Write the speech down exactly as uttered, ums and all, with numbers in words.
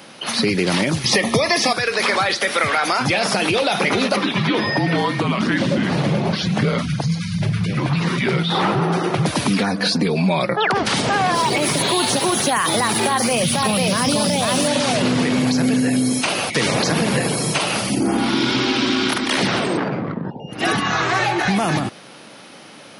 Sí, dígame. ¿Se puede saber de qué va este programa? Ya salió la pregunta. ¿Cómo anda la gente? Música, noticias, gags de humor. Escucha, escucha, las tardes, tardes con Mario Rey. Te lo vas a perder. Te lo vas a perder. Mamá.